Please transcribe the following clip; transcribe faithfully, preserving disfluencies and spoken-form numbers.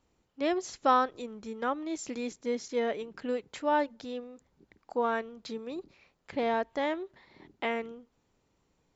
Names found in the nominees' list this year include Chua Gim Guan Jimmy, Claire Tham, and